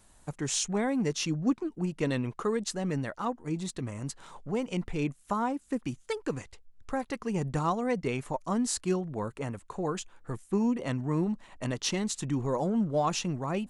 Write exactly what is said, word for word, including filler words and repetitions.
after swearing that she wouldn't weaken and encourage them in their outrageous demands, went and paid five dollars and fifty cents. Think of it! Practically a dollar a day for unskilled work and, of course, her food and room and a chance to do her own washing right